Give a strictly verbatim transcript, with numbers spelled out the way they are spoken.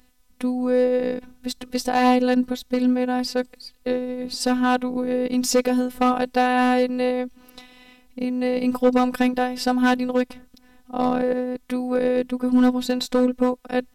Du, øh, hvis, du, hvis der er et eller andet på spil med dig, så, øh, så har du øh, en sikkerhed for, at der er en, øh, en, øh, en gruppe omkring dig, som har din ryg. Og øh, du, øh, du kan hundrede procent stole på, at